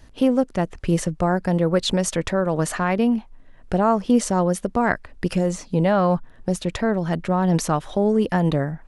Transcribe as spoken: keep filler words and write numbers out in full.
He looked at the piece of bark under which Mister Turtle was hiding, but all he saw was the bark, because, you know, Mister Turtle had drawn himself wholly under.